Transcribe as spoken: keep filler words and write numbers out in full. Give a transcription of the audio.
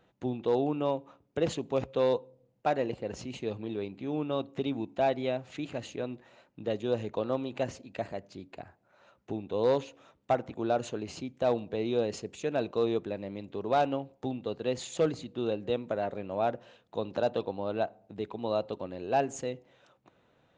Punto uno. Presupuesto para el ejercicio dos mil veintiuno, tributaria, fijación de ayudas económicas y caja chica. Punto dos. Particular solicita un pedido de excepción al Código de Planeamiento Urbano. Punto tres. Solicitud del D E M para renovar contrato de comodato con el ALCE.